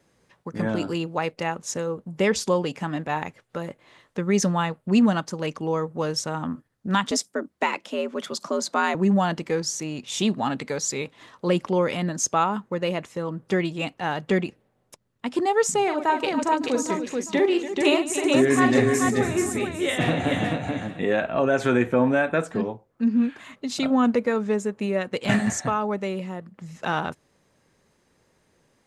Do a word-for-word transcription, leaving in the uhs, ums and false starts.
were completely yeah. wiped out. So they're slowly coming back. But the reason why we went up to Lake Lure was um, not just for Bat Cave, which was close by. We wanted to go see, she wanted to go see Lake Lure Inn and Spa, where they had filmed Dirty, uh, Dirty, I can never say it without getting tongue twisted. Dirty Dancing. Yeah. Yeah. Oh, that's where they filmed that? That's cool. Mm-hmm. And she wanted to go visit the uh, the inn and spa where they had uh,